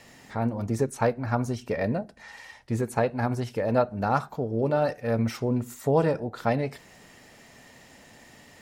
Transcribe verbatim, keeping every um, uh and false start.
kann. Und diese Zeiten haben sich geändert. Diese Zeiten haben sich geändert nach Corona, ähm, schon vor der Ukraine.